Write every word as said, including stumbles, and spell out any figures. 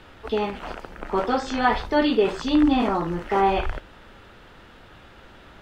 今年は一人で新年を迎え